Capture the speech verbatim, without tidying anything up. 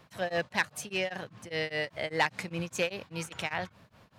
partir de la communauté musicale